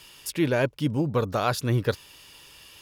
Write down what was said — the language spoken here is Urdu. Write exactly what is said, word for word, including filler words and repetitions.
اسٹیلیب کی بو برداشت نہیں کر